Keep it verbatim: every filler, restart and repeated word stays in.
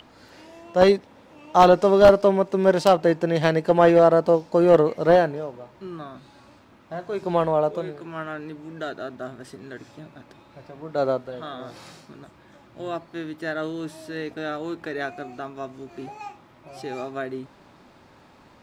ताई हालत वगैरह तो मतलब मेरे हिसाब से इतनी है नहीं, कमाई वाला तो कोई और रहा नहीं होगा ना, है कोई कमाने वाला तो नहीं? कमाना नहीं, बूढ़ा दादा वैसे लड़कियां का तो। अच्छा बूढ़ा दादा है। हाँ वो आपे बेचारा वो उससे वो करया करदा बाबू की सेवा बाड़ी।